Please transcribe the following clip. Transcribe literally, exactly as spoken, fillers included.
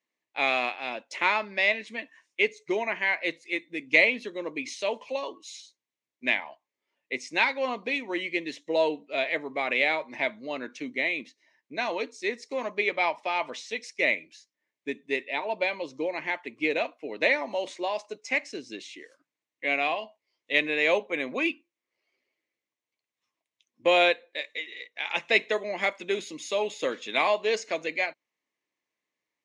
uh, uh, time management. It's going to have it's it. The games are going to be so close now. It's not going to be where you can just blow uh, everybody out and have one or two games. No, it's it's going to be about five or six games that that Alabama's going to have to get up for. They almost lost to Texas this year, you know, in the opening week. But I think they're going to have to do some soul searching. All this because they got